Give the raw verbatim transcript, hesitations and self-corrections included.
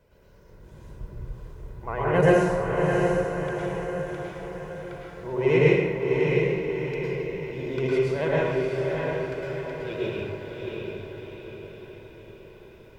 Minus two a